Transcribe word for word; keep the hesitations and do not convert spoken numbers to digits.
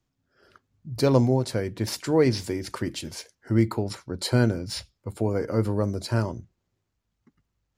Delamorte destroys these creatures, who he calls "returners", before they overrun the town.